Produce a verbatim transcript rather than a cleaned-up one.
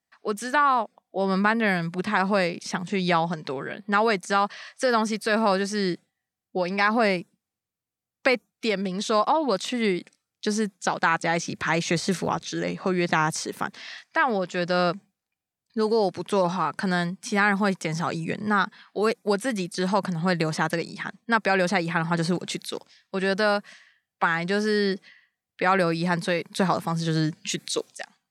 我知道我们班的人不太会想去邀很多人，然后我也知道这个东西最后就是我应该会被点名说哦，我去就是找大家一起拍学士服啊之类，会约大家吃饭。但我觉得如果我不做的话，可能其他人会减少意愿，那我我自己之后可能会留下这个遗憾。那不要留下遗憾的话，就是我去做。我觉得本来就是不要留遗憾，最最好的方式就是去做这样。